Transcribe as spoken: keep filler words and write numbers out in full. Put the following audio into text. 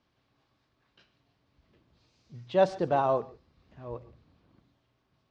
just about, you know,